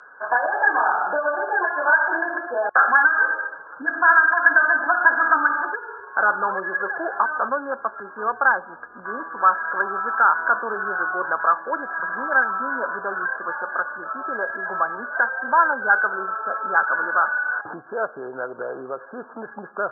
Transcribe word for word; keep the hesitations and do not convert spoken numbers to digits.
Поэтому говорите мотивацию Родному языку автономия посвятила праздник – День чувашского языка, который ежегодно проходит в день рождения выдающегося просветителя и гуманиста Ивана Яковлевича Яковлева. Сейчас я иногда и в общественных местах